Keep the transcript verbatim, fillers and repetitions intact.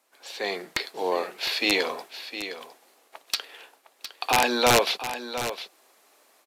think or feel, feel. I love, I love